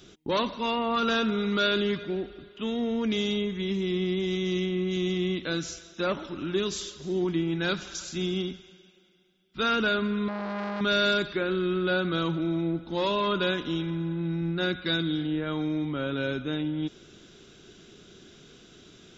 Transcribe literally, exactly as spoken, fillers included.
وقال الملك ائتوني به أستخلصه لنفسي فلما كلمه قال إنك اليوم لدينا